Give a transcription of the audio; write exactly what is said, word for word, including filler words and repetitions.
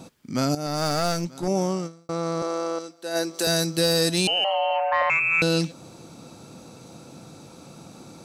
ما كنت تدري